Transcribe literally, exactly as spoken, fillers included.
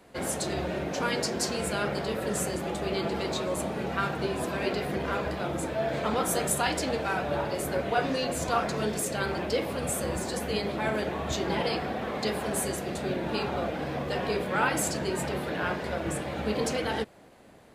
It's to trying to tease out the differences between individuals who have these very different outcomes. And what's exciting about that is that when we start to understand the differences, just the inherent genetic differences between people that give rise to these different outcomes, we can take that